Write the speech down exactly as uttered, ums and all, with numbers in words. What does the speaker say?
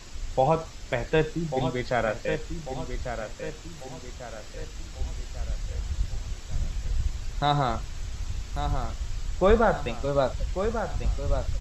बहुत बेहतर थी, दिल बेचारा थे, दिल बेचारा थे, दिल बेचारा थे, दिल बेचारा थे। हाँ हाँ हाँ हाँ, कोई बात नहीं, कोई बात नहीं, कोई बात नहीं, कोई बात नहीं।